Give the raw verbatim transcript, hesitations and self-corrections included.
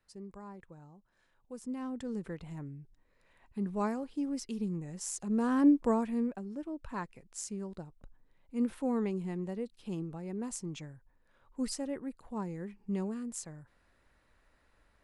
in Bridewell was now delivered him, and while he was eating this, a man brought him a little packet sealed up, informing him that it came by a messenger, who said it required no answer.